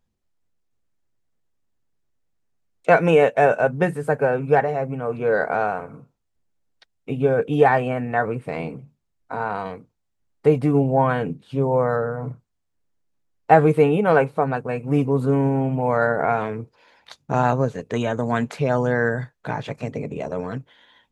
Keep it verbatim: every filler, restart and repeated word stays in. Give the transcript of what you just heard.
I mean, a, a a business like a you gotta have, you know, your um your E I N and everything. Um, they do want your everything, you know, like from like like LegalZoom or um uh what was it the other one, Taylor? Gosh, I can't think of the other one.